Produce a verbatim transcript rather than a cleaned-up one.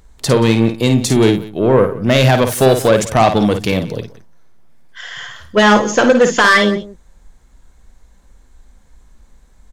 towing into a, or may have a full-fledged problem with gambling? Well, some of the signs